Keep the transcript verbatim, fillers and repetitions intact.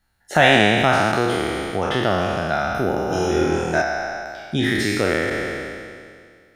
蔡依林发歌，我知道你很难过，我也有难，艺术几个人。